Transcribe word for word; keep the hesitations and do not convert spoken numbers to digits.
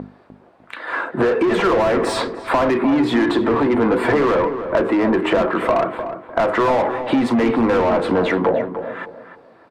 The Israelites find it easier to believe in the Pharaoh at the end of chapter five. After all, he's making their lives miserable.